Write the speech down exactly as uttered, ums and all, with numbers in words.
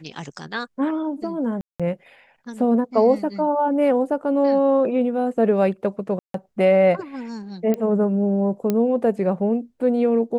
にあるかな。ああ、うん。そうなんですね。あの、そう、なんか大阪うんうんうん。はね、大阪うん。のユニバーサルは行ったことがあって、うんうんうんうん。で、そうだ、もう子供たちが本当に喜